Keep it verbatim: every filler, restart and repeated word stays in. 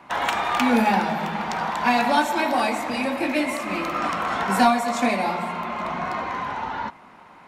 You have. I have lost my voice, but you have convinced me. There's always a trade-off.